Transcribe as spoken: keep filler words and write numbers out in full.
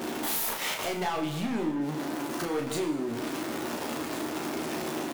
And now you go and do